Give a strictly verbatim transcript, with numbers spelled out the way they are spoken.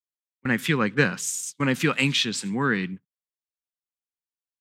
when I feel like this, when I feel anxious and worried.